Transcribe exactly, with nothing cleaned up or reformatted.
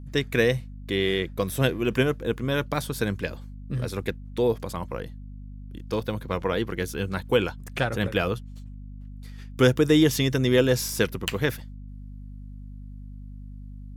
gente cree que cuando son, el, primer, el primer paso es ser empleado. Uh-huh. Es lo que todos pasamos por ahí. Y todos tenemos que pasar por ahí porque es, es una escuela, claro, ser claro. empleados. Pero después de ahí el siguiente nivel es ser tu propio jefe.